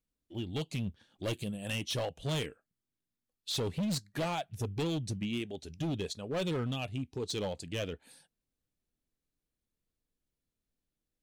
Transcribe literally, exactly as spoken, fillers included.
looking like an N H L player. So he's got the build to be able to do this. Now, whether or not he puts it all together,